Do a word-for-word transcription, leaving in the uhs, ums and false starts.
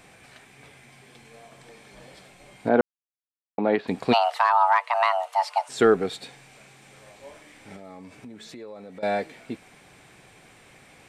That'll be nice and clean. So I will recommend that this gets serviced. Um, new seal on the back.